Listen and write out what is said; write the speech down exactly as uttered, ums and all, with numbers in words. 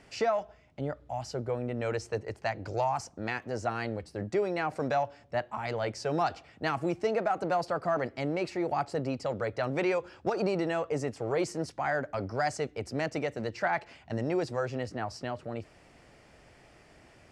shell. And you're also going to notice that it's that gloss matte design, which they're doing now from Bell, that I like so much. Now, if we think about the Bellstar Carbon, and make sure you watch the detailed breakdown video, what you need to know is it's race-inspired, aggressive, it's meant to get to the track, and the newest version is now Snell twenty.